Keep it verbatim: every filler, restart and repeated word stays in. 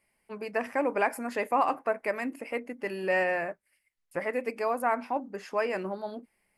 بيدخلوا بالعكس، انا شايفاها اكتر كمان في حتة ال في حتة الجواز عن حب شوية، ان هما